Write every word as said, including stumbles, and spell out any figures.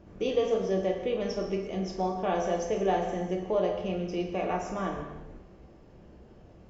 Dealers observed that premiums for big and small cars have stabilized since the quota came into effect last month.